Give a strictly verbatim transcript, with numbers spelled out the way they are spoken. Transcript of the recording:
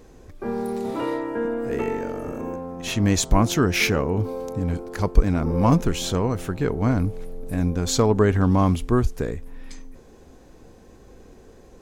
a uh, she may sponsor a show in a couple in a month or so, I forget when, and uh, celebrate her mom's birthday.